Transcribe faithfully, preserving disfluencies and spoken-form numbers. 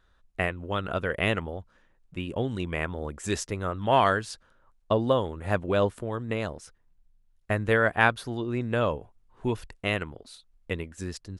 and one other animal, the only mammal existing on Mars, alone have well-formed nails, and there are absolutely no hoofed animals in existence